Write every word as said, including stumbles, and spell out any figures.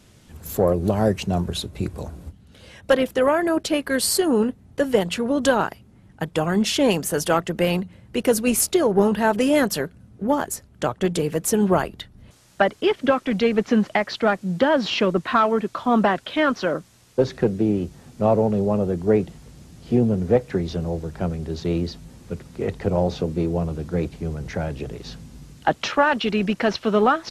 for large numbers of people. But if there are no takers soon, the venture will die. A darn shame, says Doctor Bain, because we still won't have the answer. Was Doctor Davidson right? But if Doctor Davidson's extract does show the power to combat cancer, this could be not only one of the great human victories in overcoming disease, but it could also be one of the great human tragedies. A tragedy because for the last